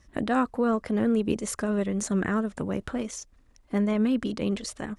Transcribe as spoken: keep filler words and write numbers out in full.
A dark well can only be discovered in some out-of-the-way place, and there may be dangers there.